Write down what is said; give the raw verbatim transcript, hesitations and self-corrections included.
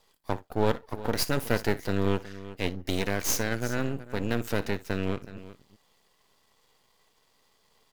akkor, akkor ezt nem feltétlenül egy bérelt szerveren, vagy nem feltétlenül